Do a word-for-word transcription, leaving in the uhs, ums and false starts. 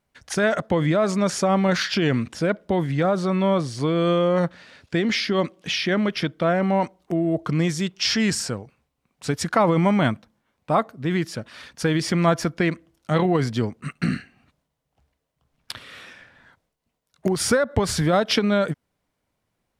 Це пов'язано саме з чим? Це пов'язано з тим, що ще ми читаємо у книзі чисел. Це цікавий момент. Так, дивіться, це вісімнадцятий розділ. Усе посвячене